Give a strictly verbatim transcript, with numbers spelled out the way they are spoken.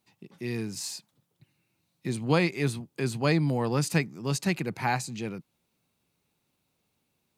is is way is is way more. Let's take let's take it a passage at a